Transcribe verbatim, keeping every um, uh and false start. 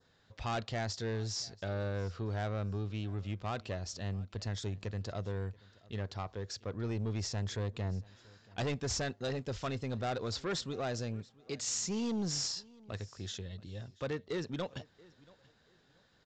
podcasters uh, who have a movie review podcast and potentially get into other, you know, topics, but really movie centric. And I think the cent- I think the funny thing about it was first realizing it seems like a cliche idea, but it is. We don't.